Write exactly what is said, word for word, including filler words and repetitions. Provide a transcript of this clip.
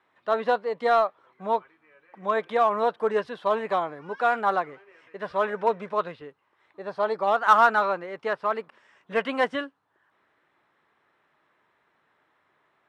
তাৰপিছত এতিয়া মোক মই কিয় অনুৰোধ কৰি আছোঁ ছোৱালীৰ কাৰণে, মোৰ কাৰণে নালাগে। এতিয়া ছোৱালীৰ বহুত বিপদ হৈছে। এতিয়া ছোৱালী ঘৰত অহা নাজানে। এতিয়া ছোৱালীক লেট্ৰিন আছিল,